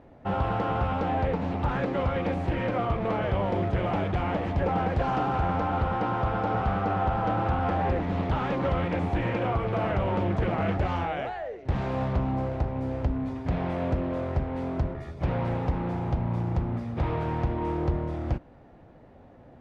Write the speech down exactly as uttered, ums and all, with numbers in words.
I, I'm going to sit on my own till I die, till I die. I'm going to sit on my own till I die.